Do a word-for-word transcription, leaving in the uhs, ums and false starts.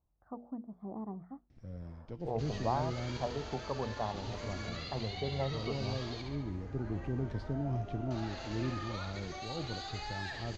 เขาควรจะใช้อะไรคะโอ้ผมว่าใช้ได้ทุกกระบวนการเลยครับอ่ะอย่างเช่นง่ายที่สุดนะ